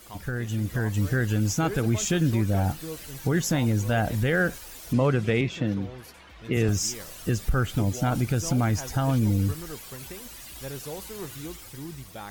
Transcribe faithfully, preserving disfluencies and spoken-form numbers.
encourage, encourage, encourage. And it's not that we shouldn't do that. What you're saying is that their motivation is is personal. It's not because somebody's telling me. That is also revealed through the back